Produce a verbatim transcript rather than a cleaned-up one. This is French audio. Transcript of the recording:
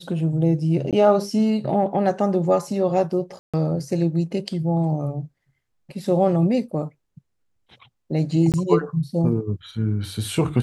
ce que je voulais dire. Il y a aussi, on, on attend de voir s'il y aura d'autres euh, célébrités qui vont, euh, qui seront nommées, quoi. Les Jay-Z et tout ça. Euh, c'est c'est sûr que